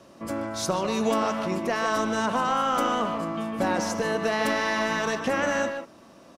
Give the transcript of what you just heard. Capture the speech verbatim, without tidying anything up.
Slowly walking down the hall, faster than a cannon.